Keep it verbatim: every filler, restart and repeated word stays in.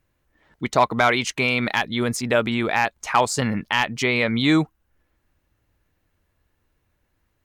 We talk about each game at U N C W, at Towson, and at J M U.